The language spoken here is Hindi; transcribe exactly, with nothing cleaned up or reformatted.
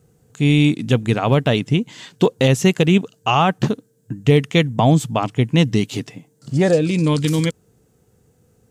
की जब गिरावट आई थी तो ऐसे करीब आठ डेड कैट बाउंस मार्केट ने देखे थे। ये रैली नौ दिनों में